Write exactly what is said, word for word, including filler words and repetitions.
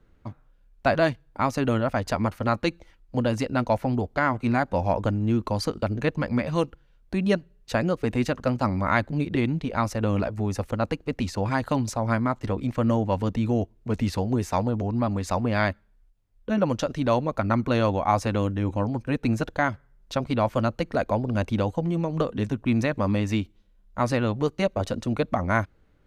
Tại đây, Outsider đã phải chạm mặt Fnatic, một đại diện đang có phong độ cao khi live của họ gần như có sự gắn kết mạnh mẽ hơn. Tuy nhiên, trái ngược với thế trận căng thẳng mà ai cũng nghĩ đến thì Outsider lại vùi dập Fnatic với tỷ số hai không sau hai map thi đấu Inferno và Vertigo với tỷ số mười sáu mười bốn và mười sáu mười hai. Đây là một trận thi đấu mà cả năm player của Outsider đều có một rating rất cao. Trong khi đó Fnatic lại có một ngày thi đấu không như mong đợi đến từ Crimz và Meiji. Outsider bước tiếp vào trận chung kết bảng A.